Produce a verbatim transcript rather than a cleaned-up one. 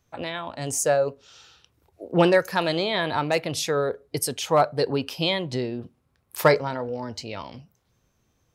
now. And so when they're coming in, I'm making sure it's a truck that we can do Freightliner warranty on.